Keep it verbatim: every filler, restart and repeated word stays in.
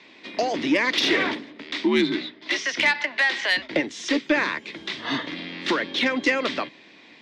all the action. Who is this? This is Captain Benson. And sit back for a countdown of the